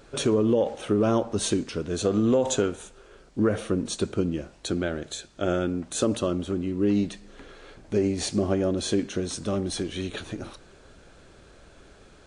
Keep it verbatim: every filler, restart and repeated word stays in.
to a lot throughout the sutra. There's a lot of reference to punya, to merit, and sometimes when you read these Mahayana sutras, the Diamond Sutras, you can think, oh,